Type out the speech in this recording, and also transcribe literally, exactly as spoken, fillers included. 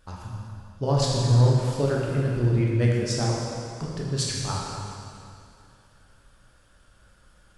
Lost in her own fluttered inability to make this out, looked at Mister Potter.